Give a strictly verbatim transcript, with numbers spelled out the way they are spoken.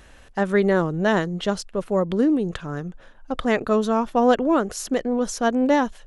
Every now and then, just before blooming time, a plant goes off all at once, smitten with sudden death.